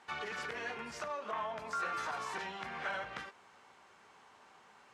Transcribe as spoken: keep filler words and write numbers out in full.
It's been so long since I've seen her.